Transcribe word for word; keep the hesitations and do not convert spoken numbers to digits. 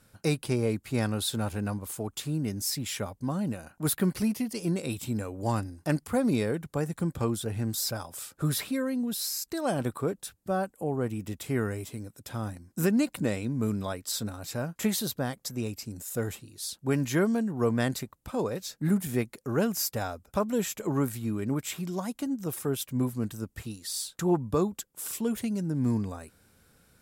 aka Piano Sonata number fourteen in C-sharp minor, was completed in eighteen oh one and premiered by the composer himself, whose hearing was still adequate but already deteriorating at the time. The nickname Moonlight Sonata traces back to the eighteen thirties, when German Romantic poet Ludwig Rellstab published a review in which he likened the first movement of the piece to a boat floating in the moonlight.